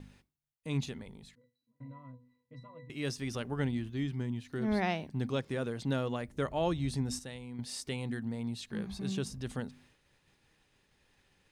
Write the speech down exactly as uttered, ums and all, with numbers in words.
ancient manuscripts. Not, it's not like the E S V is like, we're going to use these manuscripts, right. and neglect the others. No, like they're all using the same standard manuscripts. Mm-hmm. It's just a different.